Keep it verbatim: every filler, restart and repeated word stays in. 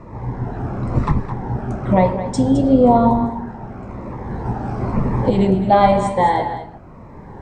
criteria, it implies that